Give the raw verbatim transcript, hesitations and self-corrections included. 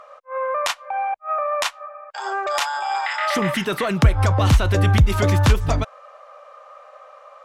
Schon wieder so ein Wacker-Bastard, der die Beat nicht wirklich trifft.